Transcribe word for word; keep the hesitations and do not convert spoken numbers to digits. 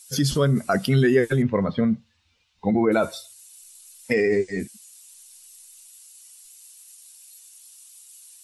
hizo en a quién le llega la información con Google Ads. Eh,